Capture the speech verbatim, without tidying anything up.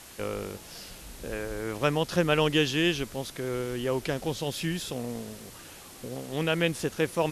Euh, euh, vraiment très mal engagée. Je pense qu'il n'y a aucun consensus. On, on, on amène cette réforme